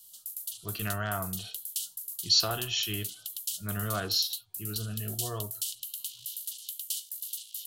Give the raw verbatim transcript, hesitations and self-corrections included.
Looking around, he saw his sheep and then realized he was in a new world.